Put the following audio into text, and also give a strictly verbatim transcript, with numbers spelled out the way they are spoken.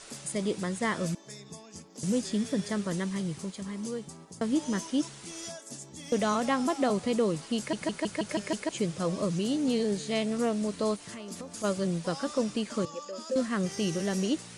Xe điện bán ra ở bảy mươi chín phần trăm vào năm hai nghìn không trăm hai mươi. Hit Market. Điều đó đang bắt đầu thay đổi khi các các các các các các, các truyền thống ở Mỹ như General Motors hay Volkswagen và các công ty khởi nghiệp đầu tư hàng tỷ đô la Mỹ